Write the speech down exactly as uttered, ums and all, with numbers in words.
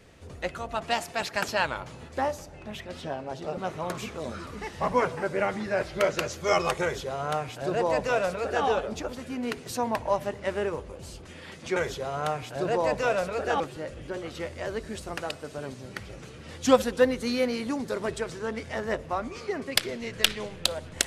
Ik koop een best pescatjana. Best pescatjana, zit er met gewoon schoon. Maar goed, met piramides cursus voor de kruis. Ja, stoppen. Wat te doen, wat te doen. Je hebt hier niet zomaar over Europas. Ja, stoppen. Wat te doen, wat te doen. Dan is je elke kuststandaard per een boek. Je hebt het dan niet in je jonter, maar je hebt het dan niet in de familie te kennen de jonter.